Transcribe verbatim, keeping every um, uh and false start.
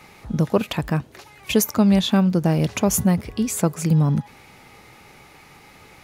do kurczaka. Wszystko mieszam, dodaję czosnek i sok z limonu.